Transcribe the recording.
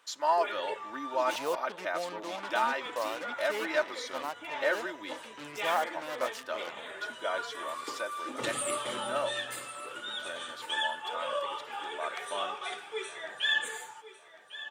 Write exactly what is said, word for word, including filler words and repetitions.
Smallville Rewatch Podcast, where we dive deep every episode, every week, talk about stuff that two guys who are on the set for a decade who know. We've been planning this for a long time. I think it's going to be a lot of fun.